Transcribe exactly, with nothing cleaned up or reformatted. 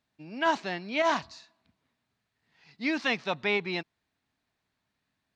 Nothing yet. You think the baby in